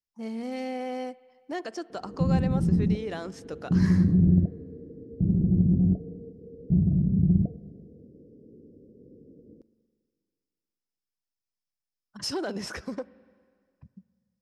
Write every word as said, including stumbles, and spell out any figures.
へえ、なんかちょっと憧れます、フリーランスとか。あ、そうなんですか。